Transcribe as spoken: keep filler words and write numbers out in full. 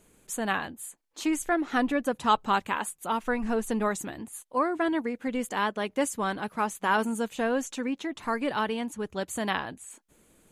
and ads. Choose from hundreds of top podcasts offering host endorsements, or run a reproduced ad like this one across thousands of shows to reach your target audience with Libsyn Ads.